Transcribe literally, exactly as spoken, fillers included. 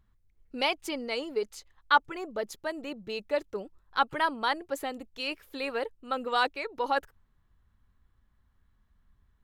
ਮੈਂ ਚੇਨੱਈ ਵਿੱਚ ਆਪਣੇ ਬਚਪਨ ਦੇ ਬੇਕਰ ਤੋਂ ਆਪਣਾ ਮਨਪਸੰਦ ਕੇਕ ਫ਼ਲੇਵਰ ਮੰਗਵਾ ਕੇ ਬਹੁਤ